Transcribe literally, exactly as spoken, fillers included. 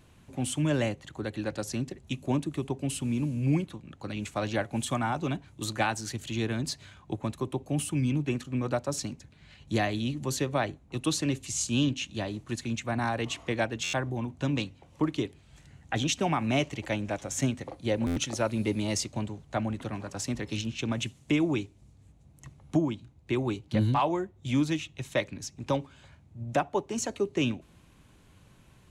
consumo elétrico daquele data center e quanto que eu estou consumindo muito, quando a gente fala de ar-condicionado, né, os gases refrigerantes, o quanto que eu estou consumindo dentro do meu data center. E aí você vai, eu estou sendo eficiente, e aí por isso que a gente vai na área de pegada de carbono também. Por quê? A gente tem uma métrica em data center, e é muito utilizado em B M S quando está monitorando data center, que a gente chama de P U E. P U E, P U E, que uhum. é Power Usage Effectiveness. Então, da potência que eu tenho